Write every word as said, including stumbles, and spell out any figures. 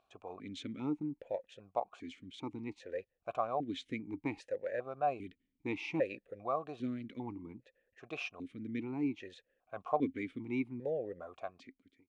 in some earthen pots and boxes from southern Italy that I always think the best that were ever made. Their shape and well-designed ornament traditional from the Middle Ages, and probably from an even more remote antiquity.